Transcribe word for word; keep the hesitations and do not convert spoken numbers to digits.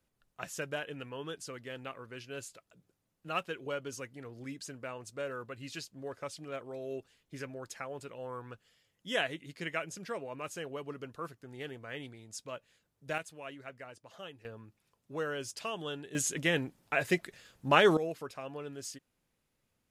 I said that in the moment. So again, not revisionist. Not that Webb is like, you know, leaps and bounds better, but he's just more accustomed to that role. He's a more talented arm. Yeah, he, he could have gotten some trouble. I'm not saying Webb would have been perfect in the ending by any means, but that's why you have guys behind him. Whereas Tomlin is, again, I think my role for Tomlin in this season